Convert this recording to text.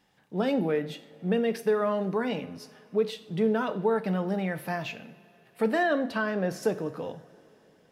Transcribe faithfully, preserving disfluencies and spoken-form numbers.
Language mimics their own brains, which do not work in a linear fashion. For them, time is cyclical.